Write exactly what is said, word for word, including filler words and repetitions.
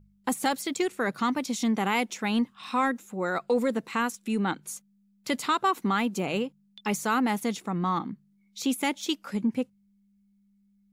a substitute for a competition that I had trained hard for over the past few months. To top off my day, I saw a message from Mom. She said she couldn't pick